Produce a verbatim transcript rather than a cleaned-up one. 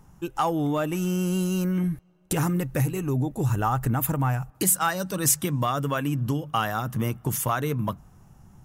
अव्वलीन, क्या हमने पहले लोगों को हलाक न फरमाया? इस आयत और इसके बाद वाली दो आयत में कुफ्फारे मक्का